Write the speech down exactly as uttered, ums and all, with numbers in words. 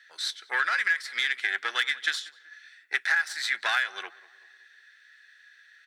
almost, or not even excommunicated, but like it just, it passes you by a little